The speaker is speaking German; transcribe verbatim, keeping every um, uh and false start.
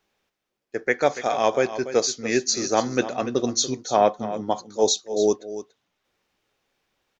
Der Bäcker verarbeitet das Mehl zusammen mit anderen Zutaten und macht daraus Brot.